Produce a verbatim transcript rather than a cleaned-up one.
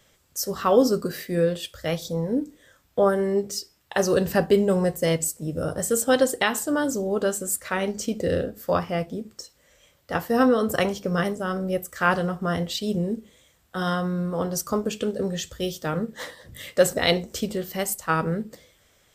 Zuhausegefühl sprechen und also in Verbindung mit Selbstliebe. Es ist heute das erste Mal so, dass es keinen Titel vorher gibt. Dafür haben wir uns eigentlich gemeinsam jetzt gerade nochmal entschieden. Und es kommt bestimmt im Gespräch dann, dass wir einen Titel fest haben.